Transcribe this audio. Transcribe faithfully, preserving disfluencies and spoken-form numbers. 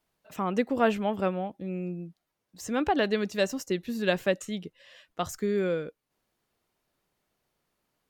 enfin, un découragement vraiment. Une... C'est même pas de la démotivation, c'était plus de la fatigue parce que. Euh...